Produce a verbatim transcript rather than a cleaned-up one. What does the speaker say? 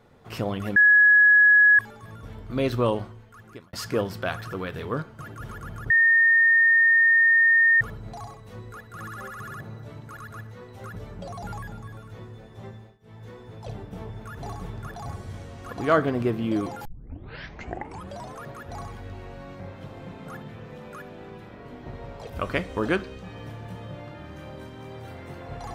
killing him. May as well get my skills back to the way they were. But we are going to give you... Okay, we're good.